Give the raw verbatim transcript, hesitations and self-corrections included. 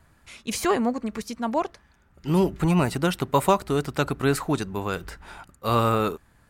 И все, и могут не пустить на борт? Ну, понимаете, да, что по факту это так и происходит, бывает.